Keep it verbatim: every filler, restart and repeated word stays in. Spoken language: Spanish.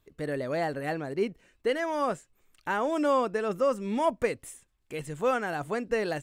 pero le voy al Real Madrid. Tenemos a uno de los dos Mopeds que se fueron a la fuente de la